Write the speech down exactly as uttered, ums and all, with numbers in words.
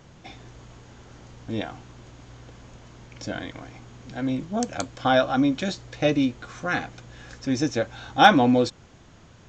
Yeah. So anyway, I mean, what a pile. I mean, just petty crap. So he sits there. I'm almost